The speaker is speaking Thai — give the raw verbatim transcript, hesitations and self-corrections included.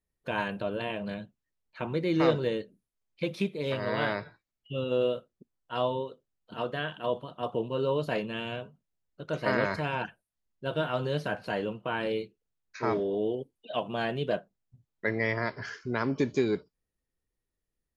การตอนแรกนะทำไม่ได้ครับเรื่องเลยแค่คิดเองอ่อะว่าาเออเอาเอานะเอาเอาผงพะโล้ใส่น้ำแล้วก็ใส่อ่รสชาาติแล้วก็เอาเนื้อสัตว์ใส่ลงไปโอ้โหครับออกมานี่แบบเป็นไงฮะน้ำจืด